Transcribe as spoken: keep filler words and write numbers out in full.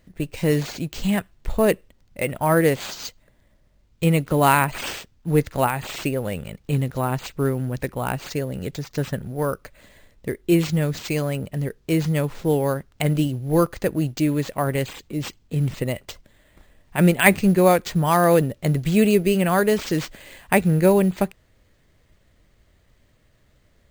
because you can't put an artist in a glass with glass ceiling and in a glass room with a glass ceiling. It just doesn't work. There is no ceiling and there is no floor, and the work that we do as artists is infinite. I mean, I can go out tomorrow, and, and the beauty of being an artist is I can go and fuck